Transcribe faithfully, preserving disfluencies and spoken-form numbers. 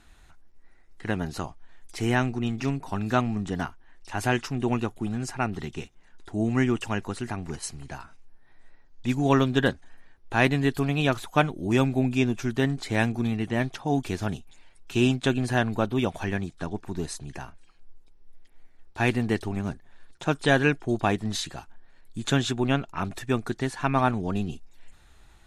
그러면서 재향군인 중 건강 문제나 자살 충동을 겪고 있는 사람들에게 도움을 요청할 것을 당부했습니다. 미국 언론들은 바이든 대통령이 약속한 오염 공기에 노출된 재향군인에 대한 처우 개선이 개인적인 사연과도 관련이 있다고 보도했습니다. 바이든 대통령은 첫째 아들 보 바이든 씨가 이천십오 년 암투병 끝에 사망한 원인이